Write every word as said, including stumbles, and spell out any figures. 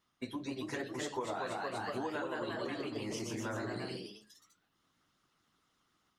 abitudini crepuscolari durano i primi mesi primaverili.